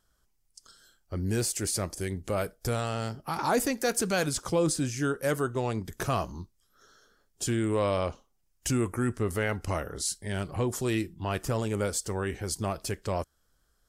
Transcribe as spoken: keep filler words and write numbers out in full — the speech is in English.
a mist or something, but uh, I, I think that's about as close as you're ever going to come to uh, to a group of vampires. And hopefully my telling of that story has not ticked off